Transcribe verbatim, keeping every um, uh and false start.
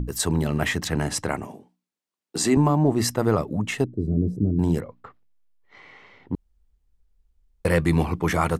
co měl našetřené stranou. Zima mu vystavila účet za nesnadný rok, které by mohl požádat